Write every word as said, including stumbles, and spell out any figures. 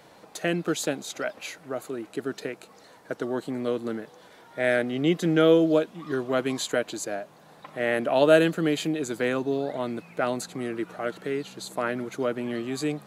ten percent stretch, roughly, give or take, at the working load limit. And you need to know what your webbing stretch is at. And all that information is available on the Balance Community product page. Just find which webbing you're using